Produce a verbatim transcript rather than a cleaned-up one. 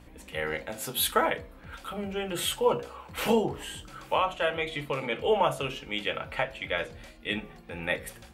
is caring and subscribe. Come and join the squad. Whoa! Whilst trying, make sure you follow me on all my social media, and I'll catch you guys in the next